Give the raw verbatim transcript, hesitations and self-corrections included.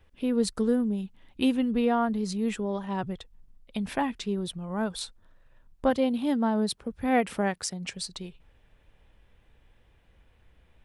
He was gloomy, even beyond his usual habit. In fact, he was morose. But in him I was prepared for eccentricity.